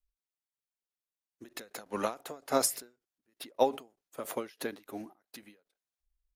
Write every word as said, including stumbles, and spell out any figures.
Mit der Tabulator-Taste wird die Autovervollständigung aktiviert.